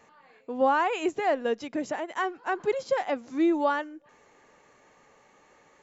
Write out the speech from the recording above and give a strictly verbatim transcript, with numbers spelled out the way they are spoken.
why is that a legit question I I'm I'm pretty sure everyone